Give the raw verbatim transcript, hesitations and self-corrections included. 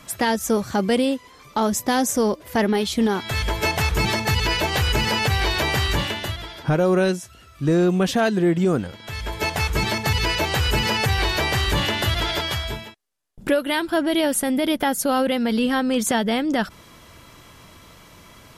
ستاسو خبرې او ستاسو فرمایشونه هر ورځ له مشال ریډیو نه پروګرام خبرې او سندرې تاسو اورئ. ملیحه میرزاده ام د